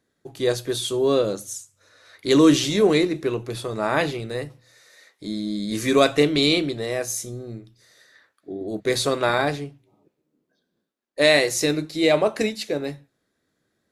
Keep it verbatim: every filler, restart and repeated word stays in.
Porque as pessoas elogiam ele pelo personagem, né? E, e virou até meme, né? Assim, o, o personagem. É, sendo que é uma crítica, né?